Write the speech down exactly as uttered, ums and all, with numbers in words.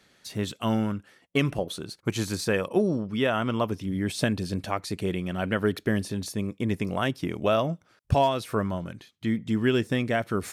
his own impulses, which is to say, oh, yeah, I'm in love with you. Your scent is intoxicating and I've never experienced anything, anything like you. Well, pause for a moment. Do, do you really think after